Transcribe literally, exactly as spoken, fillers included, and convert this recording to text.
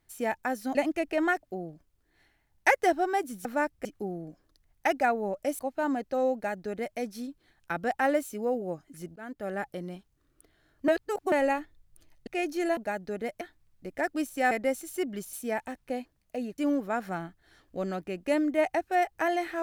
sia azɔ le ŋkeke ma o. Eteƒe medidi va ke o. Egawɔ esi kɔƒea metɔwo gadɔ ɖe edzi abe ale si wowɔ zi gbãtɔ la ene. Le togo la, kedzi la gadɔ ɖe ɖekakpui sia ɖe sisiblisi sia ake eye ŋu vavã wònɔ gegem ɖe eƒe alẽha